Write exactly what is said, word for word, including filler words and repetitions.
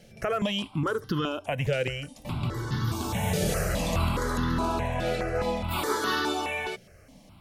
தலைமை மருத்துவ அதிகாரி.